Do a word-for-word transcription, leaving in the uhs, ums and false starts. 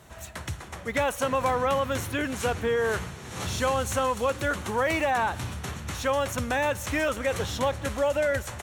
We got some of our relevant students up here showing some of what they're great at, showing some mad skills. We got the Schluchter brothers.